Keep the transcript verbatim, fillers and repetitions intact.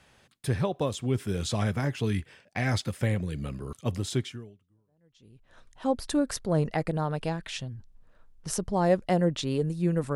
To help us with this, I have actually asked a family member of the six-year-old girl. Energy helps to explain economic action. The supply of energy in the universe